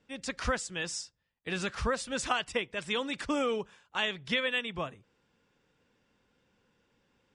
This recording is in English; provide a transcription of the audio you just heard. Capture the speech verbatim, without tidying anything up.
It's a Christmas. It is a Christmas hot take. That's the only clue I have given anybody.